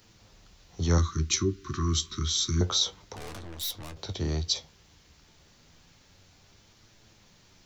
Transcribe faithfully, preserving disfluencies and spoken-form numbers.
я хочу просто секс порно смотреть